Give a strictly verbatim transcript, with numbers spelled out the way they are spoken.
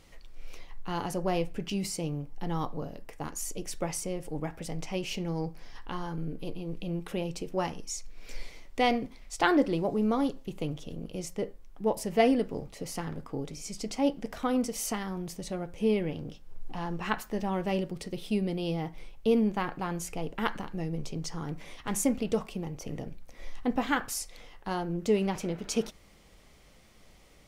uh, as a way of producing an artwork that's expressive or representational um, in, in, in creative ways, then standardly what we might be thinking is that what's available to sound recorders is to take the kinds of sounds that are appearing, um, perhaps that are available to the human ear in that landscape at that moment in time, and simply documenting them. And perhaps um, doing that in a particular